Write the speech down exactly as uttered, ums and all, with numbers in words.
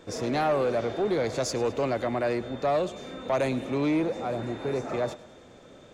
El Senado de la República, que ya se votó en la Cámara de Diputados, para incluir a las mujeres que hayan